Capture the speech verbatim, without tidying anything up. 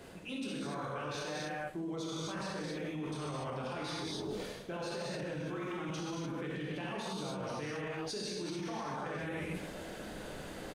into the car of Belstadt, who was a classmate at New Tunnel at the high school. Belstadt had been free on two hundred fifty thousand dollars bail since he was charged that day.